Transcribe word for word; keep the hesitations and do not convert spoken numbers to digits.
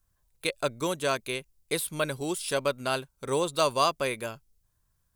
ਕਿ ਅੱਗੋਂ ਜਾ ਕੇ ਇਸ ਮਨਹੂਸ ਸ਼ਬਦ ਨਾਲ ਰੋਜ਼ ਦਾ ਵਾਹ ਪਏਗਾ.